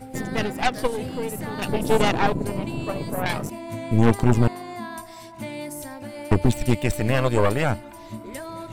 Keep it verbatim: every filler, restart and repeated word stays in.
that is absolutely critical that we do that over the next twenty-four hours. Νέο κρούσμα εντοπίστηκε και στη Νέα Νότια Ουαλία.